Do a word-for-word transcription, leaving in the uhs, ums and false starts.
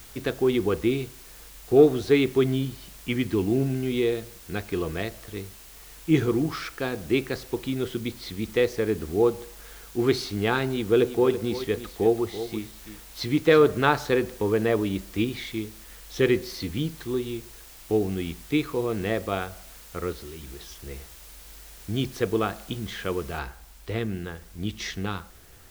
і такої води ковзає по ній і відлумнює на кілометри, і грушка дика спокійно собі цвіте серед вод у весняній великодній святковості, цвіте одна серед повеневої тиші, серед світлої, повної тихого неба розлий весни. Ні, це була інша вода, темна, нічна,